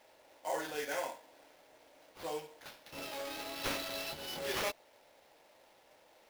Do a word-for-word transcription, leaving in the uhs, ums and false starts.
already laid down. So